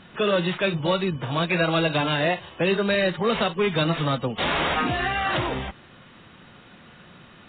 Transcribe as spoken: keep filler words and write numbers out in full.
जिसका एक बहुत ही धमाकेदार वाला गाना है। पहले तो मैं थोड़ा सा आपको एक गाना सुनाता हूँ।